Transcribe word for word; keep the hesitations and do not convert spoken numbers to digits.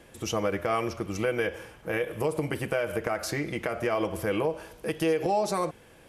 στους Αμερικάνους και τους λένε ε, δώστε μου π.χ. τα εφ δεκαέξι ή κάτι άλλο που θέλω. Ε, και εγώ σαν